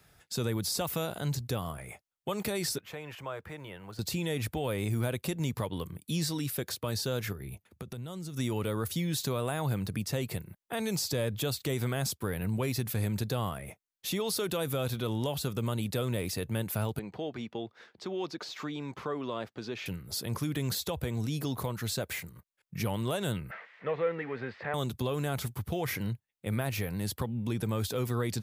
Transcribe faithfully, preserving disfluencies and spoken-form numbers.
so they would suffer and die. One case that changed my opinion was a teenage boy who had a kidney problem, easily fixed by surgery, but the nuns of the order refused to allow him to be taken, and instead just gave him aspirin and waited for him to die. She also diverted a lot of the money donated meant for helping poor people towards extreme pro-life positions, including stopping legal contraception. John Lennon. Not only was his talent blown out of proportion, Imagine is probably the most overrated